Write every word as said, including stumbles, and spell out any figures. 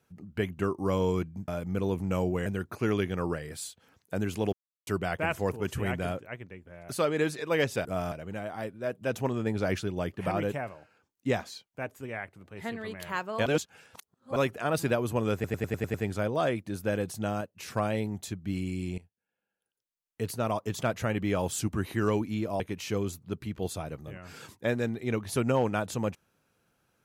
big dirt road, uh, middle of nowhere, and they're clearly going to race. And there's little back that's and forth cool. between See, I that. Can, I can dig that. So I mean, it was like I said. Uh, I mean, I, I that that's one of the things I actually liked about Henry it. Henry Cavill. Yes, that's the actor that plays Henry Superman. Cavill. Yeah, there's, but like honestly, that was one of the th- th- th- th- things I liked is that it's not trying to be. It's not all, it's not trying to be all superhero-y. All like it shows the people side of them, yeah. and then you know, so no, not so much.